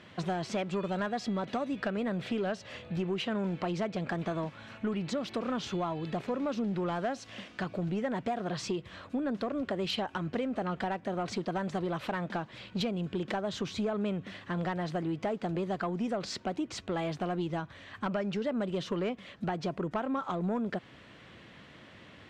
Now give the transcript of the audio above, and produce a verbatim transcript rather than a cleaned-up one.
Les de ceps ordenades metòdicament en files dibuixen un paisatge encantador. L'horitzó es torna suau, de formes ondulades que conviden a perdre-s'hi. Un entorn que deixa empremta en el caràcter dels ciutadans de Vilafranca, gent implicada socialment, amb ganes de lluitar i també de gaudir dels petits plaers de la vida. Amb en Josep Maria Soler vaig apropar-me al món que...